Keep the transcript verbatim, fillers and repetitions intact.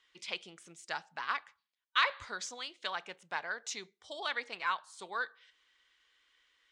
taking some stuff back. I personally feel like it's better to pull everything out, sort,